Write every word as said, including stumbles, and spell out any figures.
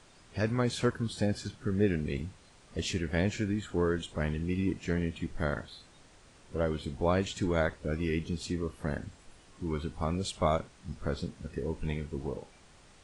Had my circumstances permitted me, I should have answered these words by an immediate journey to Paris, but I was obliged to act by the agency of a friend, who was upon the spot and present at the opening of the will.